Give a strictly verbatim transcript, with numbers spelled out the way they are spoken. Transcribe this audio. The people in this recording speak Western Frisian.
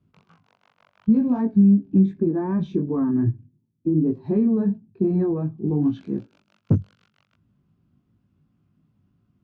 Hjir leit myn ynspiraasjeboarne yn dit hele keale lânskip.